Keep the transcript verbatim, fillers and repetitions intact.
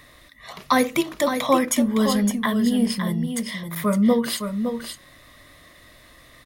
I think the I party think the was party an was amusement, an amusement for most for most